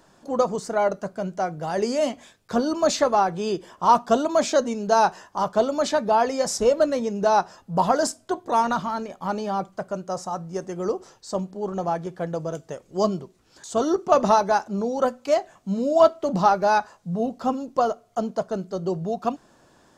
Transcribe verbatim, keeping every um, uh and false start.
ಕೂಡ ಉಸಿರಾಡತಕ್ಕಂಥ ಗಾಳಿಯೇ ಕಲ್ಮಶವಾಗಿ ಆ ಕಲ್ಮಶದಿಂದ ಆ ಕಲ್ಮಶ ಗಾಳಿಯ ಸೇವನೆಯಿಂದ ಬಹಳಷ್ಟು ಪ್ರಾಣಹಾನಿ ಹಾನಿ ಆಗ್ತಕ್ಕಂಥ ಸಾಧ್ಯತೆಗಳು ಸಂಪೂರ್ಣವಾಗಿ ಕಂಡುಬರುತ್ತೆ. ಒಂದು ಸ್ವಲ್ಪ ಭಾಗ ನೂರಕ್ಕೆ ಮೂವತ್ತು ಭಾಗ ಭೂಕಂಪ ಅಂತಕ್ಕಂಥದ್ದು ಭೂಕಂಪ